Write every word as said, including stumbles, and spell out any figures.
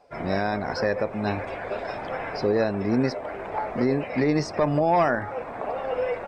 Ayan, nakasetup na. So yan, linis, linis pa more.